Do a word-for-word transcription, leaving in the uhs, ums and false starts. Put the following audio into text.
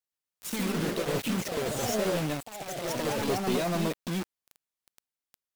Ці люди того київського поселення стали християнами і